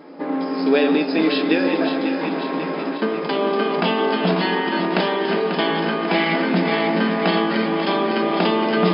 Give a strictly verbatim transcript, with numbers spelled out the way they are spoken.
It's the way a lead singer should do it.